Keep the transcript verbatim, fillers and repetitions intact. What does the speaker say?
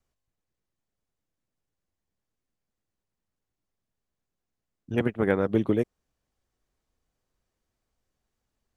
Limit में करना है बिल्कुल।